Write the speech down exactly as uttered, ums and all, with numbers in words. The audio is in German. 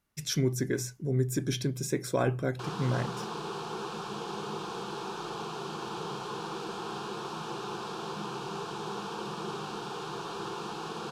nichts Schmutziges, womit sie bestimmte Sexualpraktiken meint.